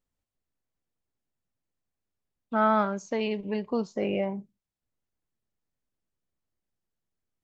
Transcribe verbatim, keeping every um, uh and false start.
हाँ सही, बिल्कुल सही है।